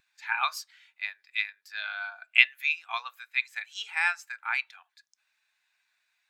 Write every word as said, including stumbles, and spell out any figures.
house and and uh, envy all of the things that he has that I don't.